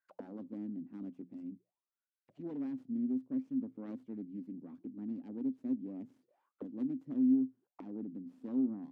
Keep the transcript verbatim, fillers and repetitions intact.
all of them and how much you're paying? If you would have asked me this question before I started using Rocket Money, I would have said yes, but let me tell you, I would have been so wrong.